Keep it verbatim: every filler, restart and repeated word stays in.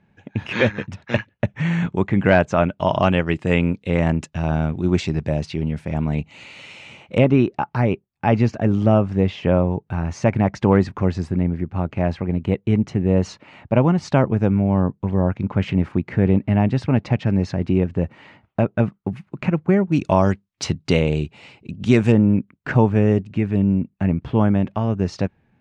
Good. Well, congrats on on everything, and uh, we wish you the best, you and your family. Andy, I I just I love this show. Uh, Second Act Stories, of course, is the name of your podcast. We're going to get into this, but I want to start with a more overarching question, if we could, and, and I just want to touch on this idea of the of, of, of kind of where we are today, given COVID, given unemployment, all of this stuff.